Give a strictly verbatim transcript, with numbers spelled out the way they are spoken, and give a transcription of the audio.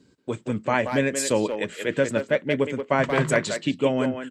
within five minutes. So if it doesn't affect me within five minutes, I just keep going.